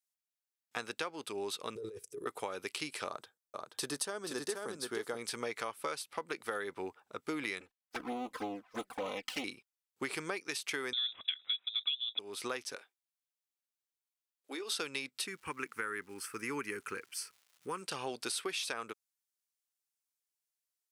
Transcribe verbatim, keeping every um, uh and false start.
and the double doors on the lift that require the keycard. To determine to the determine difference, the we are going to make our first public variable a boolean that we will call require key. We can make this true in doors later. We also need two public variables for the audio clips, one to hold the swish sound